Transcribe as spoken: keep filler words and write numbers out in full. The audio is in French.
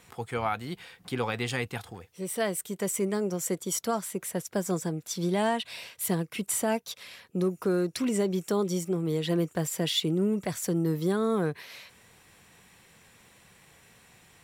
Le procureur a dit qu'il aurait déjà été retrouvé. C'est ça, et ce qui est assez dingue dans cette histoire, c'est que ça se passe dans un petit village, c'est un cul-de-sac, donc euh, tous les habitants disent non mais il n'y a jamais de passage chez nous, personne ne vient... Euh,